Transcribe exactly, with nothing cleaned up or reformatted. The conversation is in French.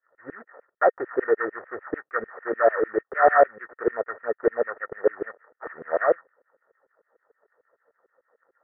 Pas que sur les réseaux sociaux comme cela est le cas, d'expérimentation actuellement dans certaines régions chinoises.